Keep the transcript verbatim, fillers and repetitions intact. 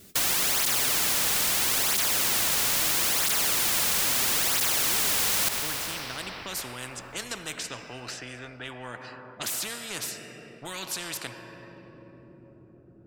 ninety plus wins in the mix the whole season. They were a serious World Series contender.